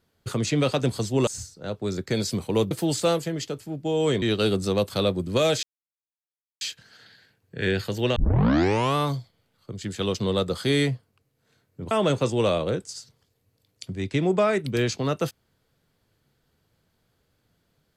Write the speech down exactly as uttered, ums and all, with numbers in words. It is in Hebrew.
ב-חמישים ואחת הם חזרו, היה פה איזה כנס מחולות מפורסם שהם השתתפו פה, עם ארץ זבת חלב ודבש. חזרו לארץ, חמישים ושלוש נולד אחי, ובחרמה הם חזרו לארץ, והקימו בית בשכונת